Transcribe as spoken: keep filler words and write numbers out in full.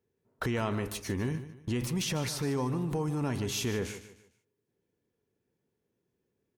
Kıyamet günü yetmiş arsayı onun boynuna geçirir.